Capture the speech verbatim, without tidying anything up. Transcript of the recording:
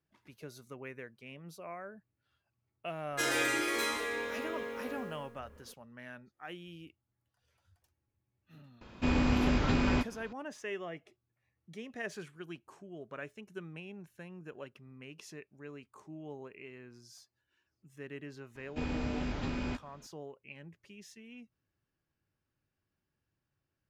because of the way their games are. Uh, I don't I don't know about this one, man. I because I want to say like Game Pass is really cool, but I think the main thing that like makes it really cool is that it is available on console and P C.